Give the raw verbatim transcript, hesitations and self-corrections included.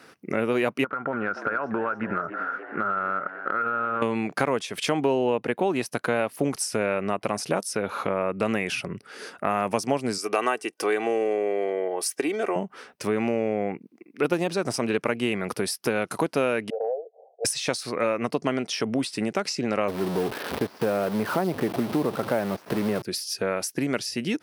Это я, я прям помню, я стоял, было обидно. Короче, в чем был прикол? Есть такая функция на трансляциях Donation. Возможность задонатить твоему стримеру, твоему... Это не обязательно, на самом деле, про гейминг. То есть какой-то... Если сейчас на тот момент еще Boosty не так сильно развит был, то есть механика и культура какая на стриме, то есть стример сидит,